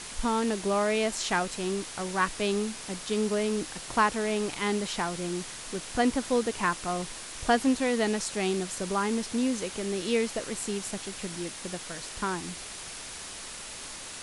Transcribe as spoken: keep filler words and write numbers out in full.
upon a glorious shouting, a rapping, a jingling, a clattering, and a shouting, with plentiful da capo, pleasanter than a strain of sublimest music in the ears that receive such a tribute for the first time.